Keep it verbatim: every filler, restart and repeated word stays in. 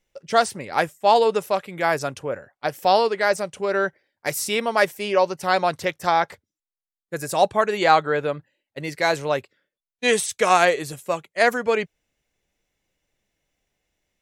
trust me, I follow the fucking guys on Twitter. I follow the guys on Twitter. I see them on my feed all the time on TikTok because it's all part of the algorithm. And these guys were like, this guy is a fuck. Everybody